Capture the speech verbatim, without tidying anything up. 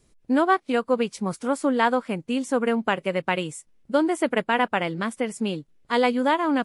Novak Djokovic mostró su lado gentil sobre un parque de París, donde se prepara para el Masters mil, al ayudar a una